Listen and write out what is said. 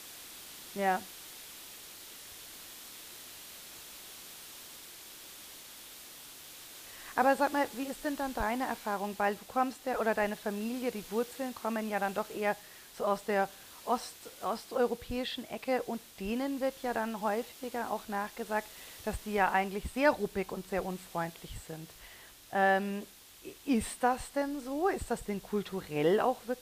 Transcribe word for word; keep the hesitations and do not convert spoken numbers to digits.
Ja. Aber sag mal, wie ist denn dann deine Erfahrung? Weil du kommst ja, oder deine Familie, die Wurzeln kommen ja dann doch eher so aus der Ost, osteuropäischen Ecke und denen wird ja dann häufiger auch nachgesagt, dass die ja eigentlich sehr ruppig und sehr unfreundlich sind. Ähm, ist das denn so? Ist das denn kulturell auch wirklich